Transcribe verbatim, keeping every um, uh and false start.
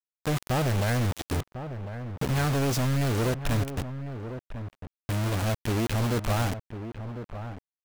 Their father married you, but now there is only a little pension, and you will have to read humble pie.